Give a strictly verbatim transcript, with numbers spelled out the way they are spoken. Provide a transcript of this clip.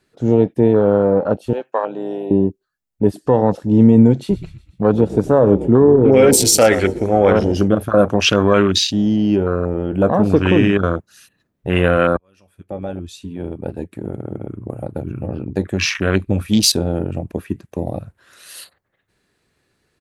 toujours été euh, attiré par les, les sports entre guillemets nautiques, on va dire, c'est ça, avec l'eau. Ouais, c'est ça, exactement. Ouais, euh, ouais. j'aime bien faire la planche à voile aussi, euh, de la Ah, c'est cool. plongée, euh, et euh, ouais, j'en fais pas mal aussi. Euh, bah, dès que, voilà, dès que dès que je suis avec mon fils, euh, j'en profite pour, euh,